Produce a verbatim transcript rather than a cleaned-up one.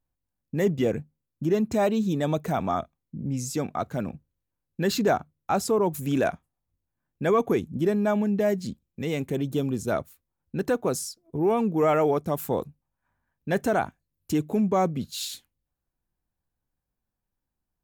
Na biyar, Gidan Tarihi na Makama Museum a Kano. Na shida, Aso Rock Villa. Na bakwai, Gidan Namun Daji na Yankari Game Reserve. Na takwas, Ruwan Gurara Waterfall. Na tara, Tekun Bar Beach.